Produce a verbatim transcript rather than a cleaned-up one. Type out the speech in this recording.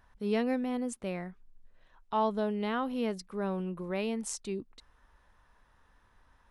The younger man is there, although now he has grown gray and stooped.